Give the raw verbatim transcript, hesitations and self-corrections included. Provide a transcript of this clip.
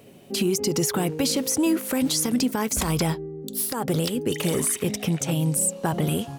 Choose to describe Bishop's new French seventy-five cider. Bubbly because it contains bubbly.